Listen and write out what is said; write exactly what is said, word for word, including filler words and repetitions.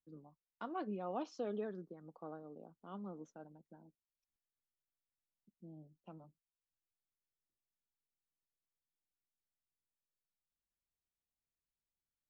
mu? Ama yavaş söylüyoruz diye mi kolay oluyor? Daha mı hızlı söylemek lazım? Hmm, tamam.